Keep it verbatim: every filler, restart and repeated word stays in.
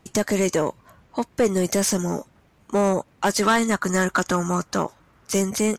いたけれど、ほっぺの痛さももう味わえなくなるかと思うと、全然